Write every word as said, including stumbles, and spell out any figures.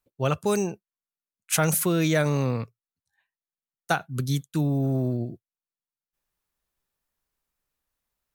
walaupun transfer yang tak begitu